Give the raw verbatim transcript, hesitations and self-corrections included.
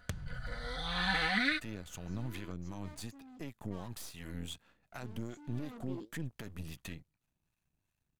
à son environnement dite éco-anxieuse, à de l'éco-culpabilité.